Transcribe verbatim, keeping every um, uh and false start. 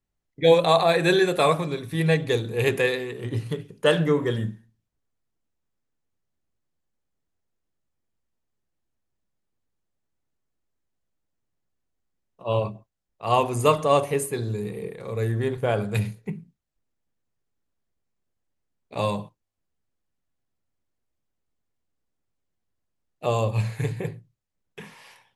جو اه اه ده اللي انت تعرفه ان في هناك جل... تلج وجليد. اه اه بالظبط، اه تحس ال- قريبين فعلا. اه اه